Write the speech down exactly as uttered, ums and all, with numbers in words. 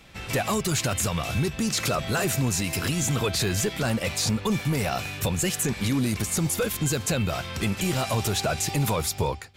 Der Autostadt-Sommer mit Beach Club, Live-Musik, Riesenrutsche, Zipline-Action und mehr. Vom sechzehnten Juli bis zum zwölften September in Ihrer Autostadt in Wolfsburg.